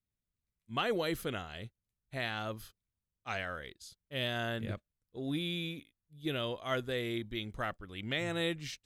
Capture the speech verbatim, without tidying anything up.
my wife and I have I R As, and yep. we, you know, are they being properly managed?